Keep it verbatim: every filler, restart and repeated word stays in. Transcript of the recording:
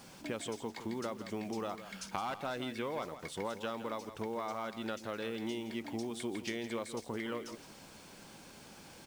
pia soko kuu la Bujumbura. Hata hivyo anakosoa jambo la kutoa ahadi na tarehe nyingi kuhusu ujenzi wa soko hilo.